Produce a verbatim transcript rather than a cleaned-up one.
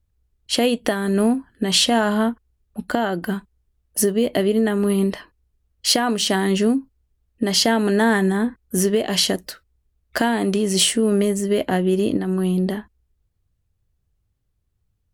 shaaha itaano na shaaha mukaaga zibe abiri na mwenda, shaaha mushanju na shaaha munaana zibe ashatu kandi zishuume zibe abiri na mwenda.